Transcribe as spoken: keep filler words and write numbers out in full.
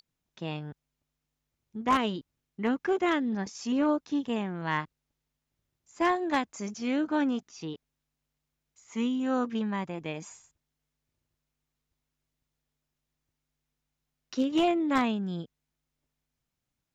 件。だいろくだんの使用期限はさんがつじゅうごにち水曜日までです。期限内に